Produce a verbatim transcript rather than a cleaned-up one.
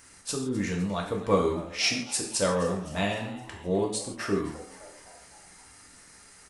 Its illusion, like a bow, shoots its arrow, man, towards the true.